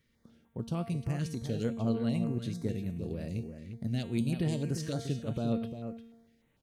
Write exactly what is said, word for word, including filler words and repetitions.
we're talking past each other, our language is getting in the way, and that we need to have a discussion about